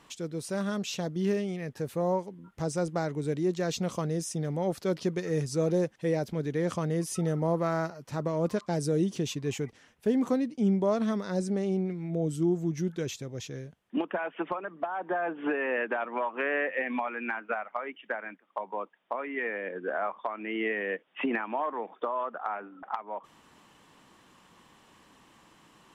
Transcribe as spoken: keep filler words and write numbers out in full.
هشتاد و سه هم شبیه این اتفاق پس از برگزاری جشن خانه سینما افتاد که به احضار هیئت مدیره خانه سینما و تبعات قضایی کشیده شد. فکر می‌کنید این بار هم عزم این موضوع وجود داشته باشه؟ متاسفانه بعد از در واقع اعمال نظرهایی که در انتخابات‌های خانه سینما رخ داد از اواخر